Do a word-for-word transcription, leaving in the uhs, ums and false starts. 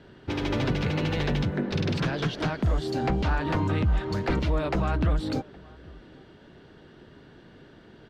Скажешь так просто о любви, мы как двое подростков.